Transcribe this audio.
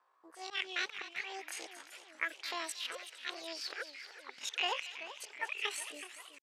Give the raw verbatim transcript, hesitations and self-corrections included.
Diamètre critique, ponctuation allusion, obscur, typographie.